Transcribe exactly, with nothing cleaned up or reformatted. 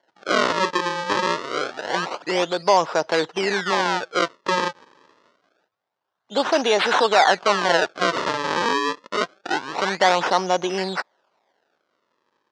med barnskötarutbildning. Då funderade så såg jag att de, som där de samlade in